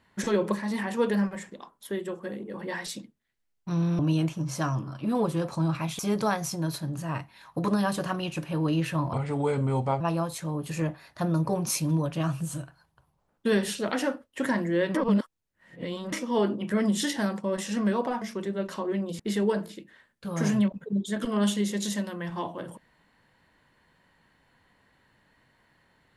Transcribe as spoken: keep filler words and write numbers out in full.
说有不开心，还是会跟他们去聊，所以就会也也还行。嗯，我们也挺像的，因为我觉得朋友还是阶段性的存在，我不能要求他们一直陪我一生，而且我也没有办法。要求就是他们能共情我这样子。对，是的，而且就感觉任何的原因之后，你比如说你之前的朋友，其实没有办法熟悉的考虑你一些问题，就是对，你们可能之间更多的是一些之前的美好回忆。